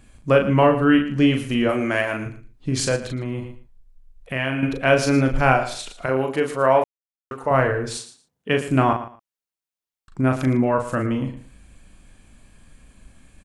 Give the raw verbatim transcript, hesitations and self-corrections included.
"Let Marguerite leave the young man," he said to me, "and, as in the past, I will give her all she requires. If not, nothing more from me."